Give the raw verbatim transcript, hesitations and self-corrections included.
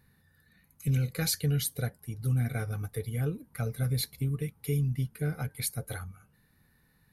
En el cas que no es tracti d'una errada material, caldrà descriure què indica aquesta trama.